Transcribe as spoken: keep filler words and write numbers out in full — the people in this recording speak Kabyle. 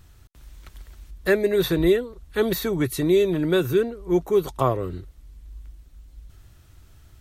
Am nutni am tuget n yinelmaden ukud qqaren.